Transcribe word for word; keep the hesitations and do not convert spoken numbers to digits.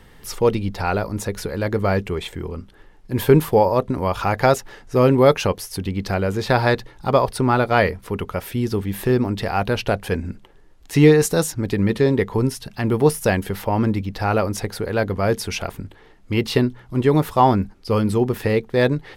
vor digitaler und sexueller Gewalt durchführen. In fünf Vororten Oaxacas sollen Workshops zu digitaler Sicherheit, aber auch zu Malerei, Fotografie sowie Film und Theater stattfinden. Ziel ist es, mit den Mitteln der Kunst ein Bewusstsein für Formen digitaler und sexueller Gewalt zu schaffen. Mädchen und junge Frauen sollen so befähigt werden,